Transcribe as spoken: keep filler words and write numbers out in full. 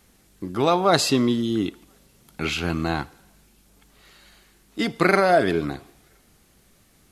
Глава семьи – жена. И правильно.